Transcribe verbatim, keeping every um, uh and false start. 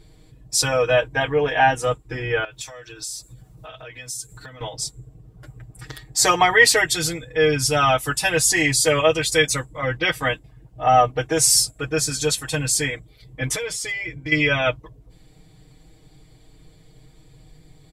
So that, that really adds up the uh, charges uh, against criminals. So my research isn't, is uh, for Tennessee, so other states are, are different, uh, but this but this is just for Tennessee. In Tennessee, the uh,